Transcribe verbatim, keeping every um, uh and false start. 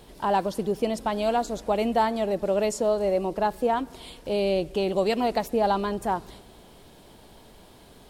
a la Constitución española, a esos cuarenta años de progreso, de democracia, eh, que el Gobierno de Castilla-La Mancha